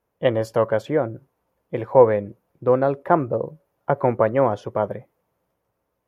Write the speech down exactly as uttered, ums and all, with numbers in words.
En esta ocasión, el joven Donald Campbell acompañó a su padre.